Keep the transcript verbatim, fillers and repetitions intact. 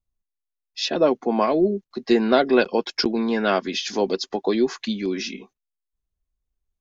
Siadał pomału, gdy nagle odczuł nienawiść wobec pokojówki Józi.